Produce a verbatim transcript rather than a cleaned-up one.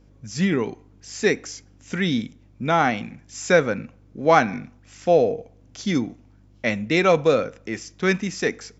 zero six three nine seven one four Q and date of birth is twenty six